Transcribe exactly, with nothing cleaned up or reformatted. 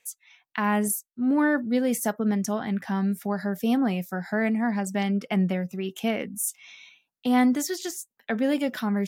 as more really supplemental income for her family, for her and her husband and their three kids. And this was just a really good conversation